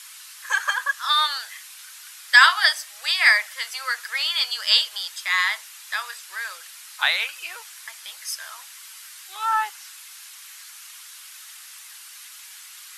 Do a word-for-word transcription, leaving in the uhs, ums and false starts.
um, that was weird, because you were green and you ate me, Chad. That was rude. I ate you? I think so. What?